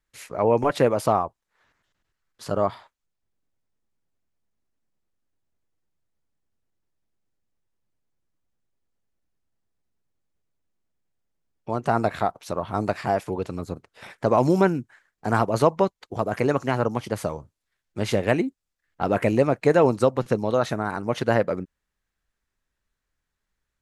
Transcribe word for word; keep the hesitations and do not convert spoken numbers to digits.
هو الماتش هيبقى صعب بصراحة. هو انت عندك حق بصراحة، عندك حق في وجهة النظر دي. طب عموما انا هبقى اظبط وهبقى اكلمك نحضر الماتش ده سوا. ماشي يا غالي. هبقى اكلمك كده ونظبط الموضوع عشان الماتش ده هيبقى